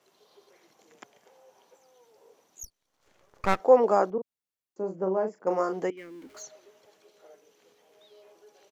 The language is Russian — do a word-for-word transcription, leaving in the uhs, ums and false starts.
в каком году создалась команда яндекс